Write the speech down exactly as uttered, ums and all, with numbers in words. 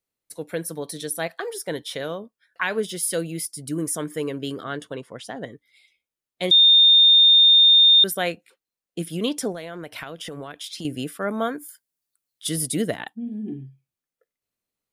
school principal to just like, I'm just going to chill. I was just so used to doing something and being on twenty-four seven. And it was like, if you need to lay on the couch and watch T V for a month, just do that. Mm-hmm.